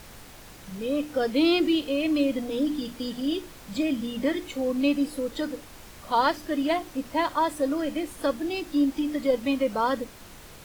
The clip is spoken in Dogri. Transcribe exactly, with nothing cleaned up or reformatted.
में कदें बी एह् मेद नेईं कीती ही जे लीडर छोड़ने दी सोचग, खास करियै इत्थै हासल होए दे सभनें कीमती तजरबें दे बाद।